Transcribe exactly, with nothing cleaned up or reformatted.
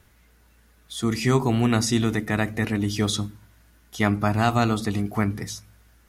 Surgió como un asilo de carácter religioso, que amparaba a los delincuentes.